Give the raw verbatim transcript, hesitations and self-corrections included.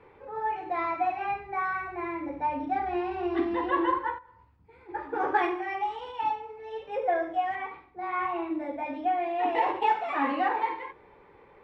തടികമേ